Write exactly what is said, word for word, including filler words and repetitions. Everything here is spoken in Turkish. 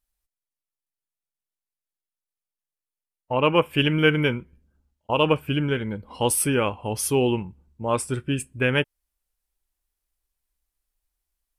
Araba filmlerinin, araba filmlerinin hası ya, hası oğlum. Masterpiece demek